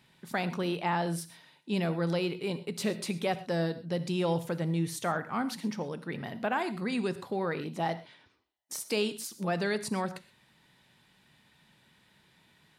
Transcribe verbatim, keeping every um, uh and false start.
frankly, as you know, related in, to to get the the deal for the New START arms control agreement. But I agree with Kori that states, whether it's North